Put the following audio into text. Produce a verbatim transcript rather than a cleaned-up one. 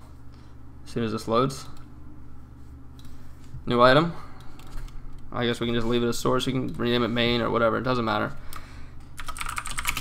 As soon as this loads. New item. I guess we can just leave it as source. You can rename it main or whatever. It doesn't matter.